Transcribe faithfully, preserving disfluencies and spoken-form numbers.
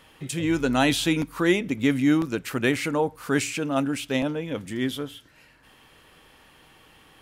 to you the Nicene Creed to give you the traditional Christian understanding of Jesus?